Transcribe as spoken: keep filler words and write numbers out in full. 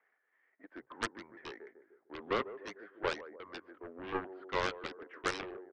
It's a gripping take, where love takes flight amidst a world scarred by betrayal,